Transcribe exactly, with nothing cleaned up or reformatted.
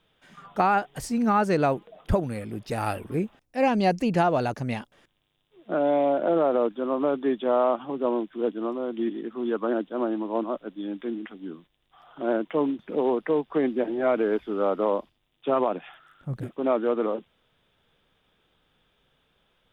ကားအစီး၅၀လောက်ထုတ်နေတယ်လို့ကြားတယ်လေအဲ့ဒါများသိထားပါလားခင်ဗျအဲအဲ့ဒါတော့ကျွန်တော်လည်းသိချာဟုတ်ကြောင်းပြောကျွန်တော်လည်းဒီအခုရပိုင်းအကျမ်းမာရေးမကောင်းတော့အပြင်တင်ပြထုတ်ပြအဲထုတ်ဟိုထုတ်ခွင့်ပြန်ရတယ်ဆိုတာတော့ကြားပါတယ်ဟုတ်ကဲ့ခုနပြောသလို